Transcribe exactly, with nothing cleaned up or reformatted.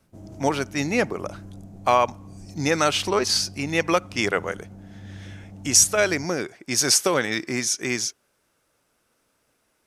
Может, и не было, а не нашлось и не блокировали. И стали мы из Эстонии, из, из